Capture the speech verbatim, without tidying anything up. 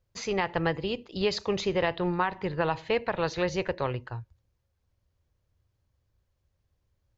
Assassinat a Madrid i és considerat un màrtir de la fe per l'Església catòlica.